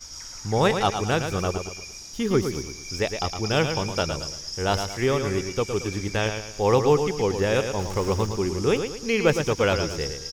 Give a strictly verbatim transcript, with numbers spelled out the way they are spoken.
মই আপোনাক জনাব কি হৈছিল যে আপোনাৰ সন্তানক ৰাষ্ট্ৰীয় নৃত্য প্ৰতিযোগিতাৰ পৰৱৰ্তী পৰ্যায়ত অংশগ্ৰহণ কৰিবলৈ নিৰ্বাচিত কৰা হৈছে।